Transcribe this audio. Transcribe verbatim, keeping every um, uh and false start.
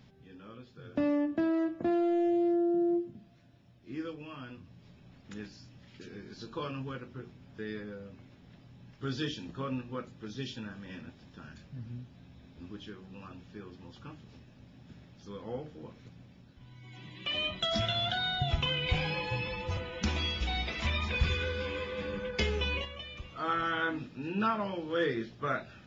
You notice that either one is is according to where the, the uh, position, according to what position I'm in at the time, mm-hmm. and whichever one feels most comfortable. So all four. Um, not always, but